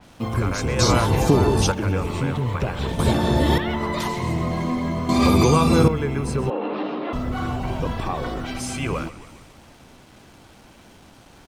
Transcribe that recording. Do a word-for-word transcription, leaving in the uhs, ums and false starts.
Королева закаленная в боях. В главной роли Люси Лоу. Сила.